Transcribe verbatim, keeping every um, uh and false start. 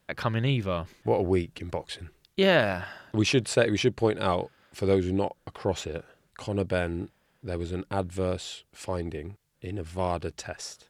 coming either. What a week in boxing. Yeah. We should say we should point out, for those who are not across it, Conor Benn, there was an adverse finding in a VADA test.